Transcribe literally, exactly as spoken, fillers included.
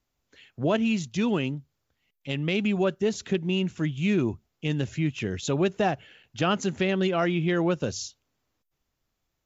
what he's doing, and maybe what this could mean for you in the future. So with that, Johnson family, are you here with us?